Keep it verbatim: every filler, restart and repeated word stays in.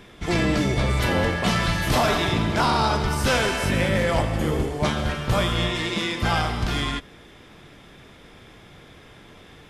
너희 남을 세워요. 너희